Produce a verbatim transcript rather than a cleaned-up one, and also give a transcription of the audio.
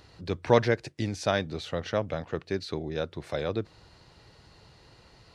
The project inside the structure bankrupted, so we had to fire the